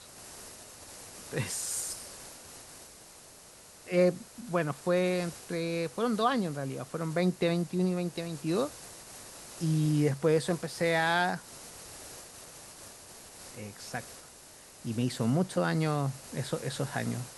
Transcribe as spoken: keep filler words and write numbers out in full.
Es, eh, bueno, fue entre, fueron dos años en realidad, fueron veinte veintiuno y veinte veintidós. Y después de eso empecé a... Exacto. Y me hizo mucho daño eso, esos años.